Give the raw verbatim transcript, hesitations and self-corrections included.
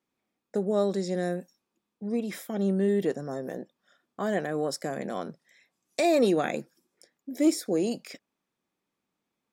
the world is in a really funny mood at the moment. I don't know what's going on. Anyway, this week